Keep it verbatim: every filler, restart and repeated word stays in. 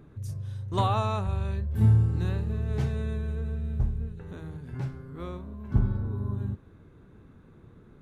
Light